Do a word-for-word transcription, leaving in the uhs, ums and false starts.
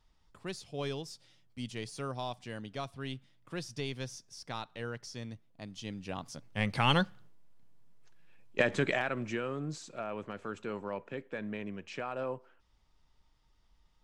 Chris Hoyles, B J Surhoff, Jeremy Guthrie, Chris Davis, Scott Erickson, and Jim Johnson. And Connor? Yeah, I took Adam Jones uh, with my first overall pick, then Manny Machado,